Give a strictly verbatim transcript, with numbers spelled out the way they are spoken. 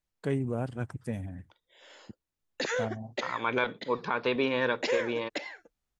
कई बार रखते हैं। आ, हाँ मतलब उठाते भी हैं रखते भी हैं।